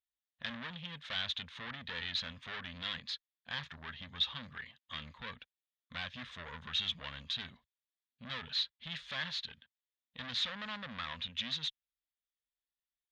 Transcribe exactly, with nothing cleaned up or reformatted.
And when he had fasted forty days and forty nights, afterward he was hungry." Unquote. Matthew four, verses one and two. Notice, he fasted. In the Sermon on the Mount, Jesus